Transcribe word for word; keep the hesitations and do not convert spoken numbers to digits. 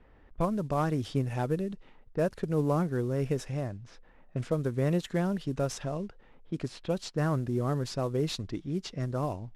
Upon the body he inhabited, death could no longer lay his hands, and from the vantage ground he thus held, he could stretch down the arm of salvation to each and all.